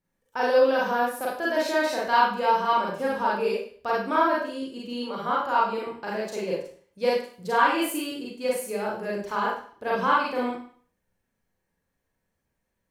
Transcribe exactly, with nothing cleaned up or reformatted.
अलौलः सप्तदश शताब्द्याः मध्यभागे पद्मावती इति महाकाव्यम् अरचयत्, यत् जायसी इत्यस्य ग्रन्थात् प्रभावितम्।